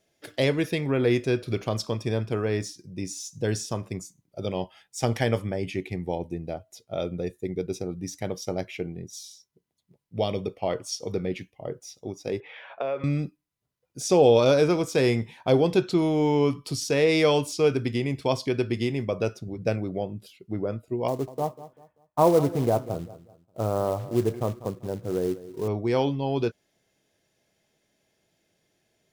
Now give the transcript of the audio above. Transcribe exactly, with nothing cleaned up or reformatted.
everything related to the transcontinental race, this there's something, I don't know, some kind of magic involved in that. And I think that this, this kind of selection is one of the parts, of the magic parts, I would say. Um, so, uh, as I was saying, I wanted to to say also at the beginning, to ask you at the beginning, but that w- then we went, we went through other stuff, how everything happened uh, with the transcontinental race. Uh, we all know that